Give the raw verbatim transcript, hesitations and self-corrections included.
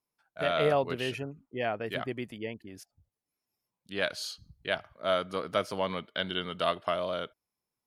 The uh, A L which, division. Yeah, they think yeah. they beat the Yankees. Yes. Yeah. Uh, the, that's the one that ended in the dog pile at